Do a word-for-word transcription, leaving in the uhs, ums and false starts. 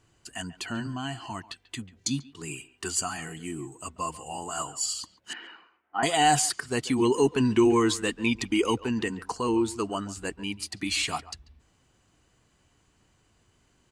and turn my heart to deeply desire you above all else. I ask that you will open doors that need to be opened and close the ones that needs to be shut.